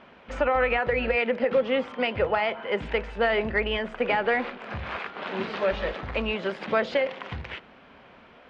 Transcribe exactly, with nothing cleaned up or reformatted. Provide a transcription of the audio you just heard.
Mix it all together. You add the pickle juice to make it wet. It sticks the ingredients together. And you squish it. And you just squish it.